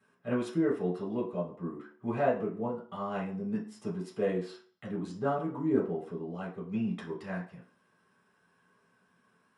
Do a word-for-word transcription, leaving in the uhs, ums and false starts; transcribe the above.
and it was fearful to look on the brute, who had but one eye in the midst of his face, and it was not agreeable for the like of me to attack him.